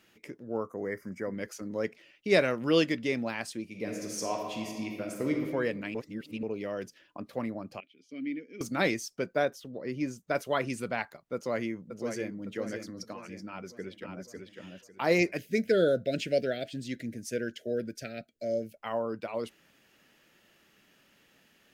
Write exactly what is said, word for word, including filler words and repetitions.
work away from Joe Mixon. Like, he had a really good game last week against a soft Chiefs defense. The week before, he had nineteen total yards on twenty-one touches. So I mean, it, it was nice, but that's why he's that's why he's the backup. That's why he that's was why in he, when Joe Mixon was gone. He's not as good as John. As good as John. I I think there are a bunch of other options you can consider toward the top of our dollars